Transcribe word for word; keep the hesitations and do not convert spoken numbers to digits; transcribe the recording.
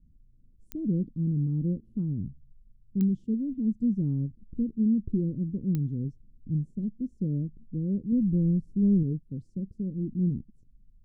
Set it on a moderate fire. When the sugar has dissolved, put in the peel of the oranges and set the syrup where it will boil slowly for six or eight minutes.